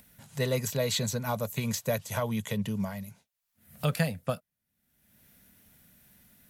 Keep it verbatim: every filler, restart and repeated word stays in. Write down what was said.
the legislations and other things that how you can do mining. Okay, but